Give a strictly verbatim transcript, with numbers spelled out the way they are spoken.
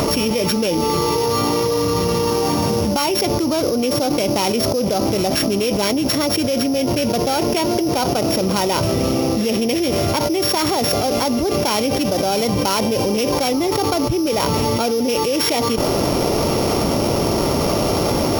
सी regiment. बाईस अक्टूबर उन्नीस सौ तैंतालीस को डॉक्टर लक्ष्मी ने रानी झांसी रेजिमेंट में बतौर कैप्टन का पद संभाला। यही नहीं, अपने साहस और अद्भुत कार्य की बदौलत बाद में उन्हें कर्नल का पद भी मिला और उन्हें एशिया की